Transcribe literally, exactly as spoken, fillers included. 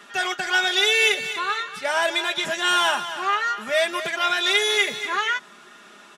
तेनू टकरावेली चार महीना की सजा वेनू टकरावेली